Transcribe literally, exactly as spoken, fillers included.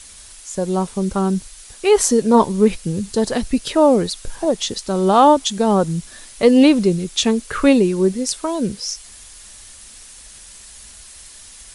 said La Fontaine. "Is it not written that Epicurus purchased a large garden and lived in it tranquilly with his friends?"